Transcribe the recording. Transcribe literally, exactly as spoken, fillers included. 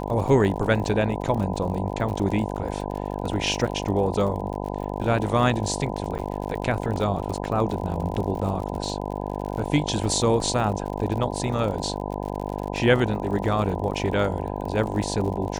Our hurry prevented any comment on the encounter with Heathcliff as we stretched towards home, but I divined instinctively that Catherine's heart was clouded now in double darkness. Her features were so sad they did not seem hers. She evidently regarded what she had heard as every syllable